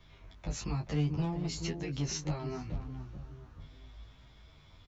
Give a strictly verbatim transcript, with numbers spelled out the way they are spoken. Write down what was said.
Посмотреть новости Дагестана.